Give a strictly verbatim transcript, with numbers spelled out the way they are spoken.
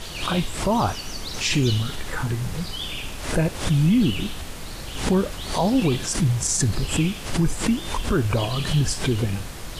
I thought, she remarked cuttingly, that you were always in sympathy with the upper dog, Mister Van.